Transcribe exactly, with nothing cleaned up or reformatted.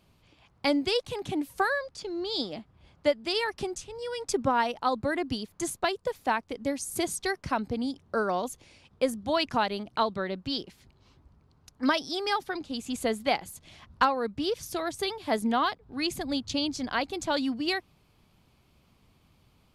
And they can confirm to me that they are continuing to buy Alberta beef despite the fact that their sister company, Earls, is boycotting Alberta beef. My email from Casey says this: our beef sourcing has not recently changed, and I can tell you we are